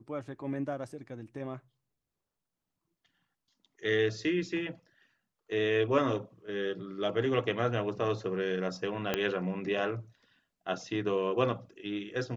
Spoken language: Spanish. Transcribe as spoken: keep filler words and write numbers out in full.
puedas recomendar acerca del tema. Eh, sí, sí. Eh, bueno, eh, la película que más me ha gustado sobre la Segunda Guerra Mundial ha sido, bueno, y es un